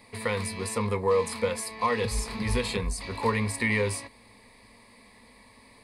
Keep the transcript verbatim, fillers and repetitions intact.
Friends with some of the world's best artists, musicians, recording studios,